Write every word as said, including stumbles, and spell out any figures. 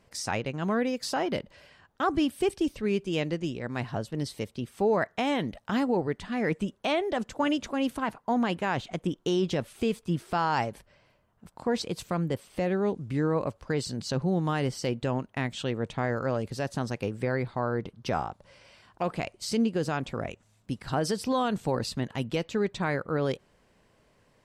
exciting. I'm already excited. I'll be fifty-three at the end of the year. My husband is fifty-four, and I will retire at the end of twenty twenty-five. Oh my gosh, at the age of fifty-five. Of course, it's from the Federal Bureau of Prisons. So who am I to say don't actually retire early? Because that sounds like a very hard job. Okay, Cindy goes on to write, because it's law enforcement, I get to retire early